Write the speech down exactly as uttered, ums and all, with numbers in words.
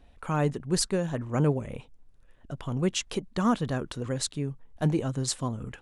cried that Whisker had run away, upon which Kit darted out to the rescue, and the others followed.